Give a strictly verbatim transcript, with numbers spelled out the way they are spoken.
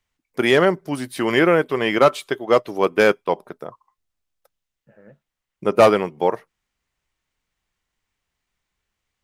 приемем позиционирането на играчите, когато владеят топката uh-huh. на даден отбор,